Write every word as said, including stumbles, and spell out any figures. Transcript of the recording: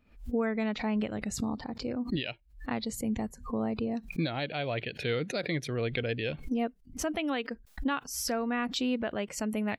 we're going to try and get like a small tattoo. Yeah. I just think that's a cool idea. No, I, I like it too. It's, I think it's a really good idea. Yep. Something like not so matchy, but like something that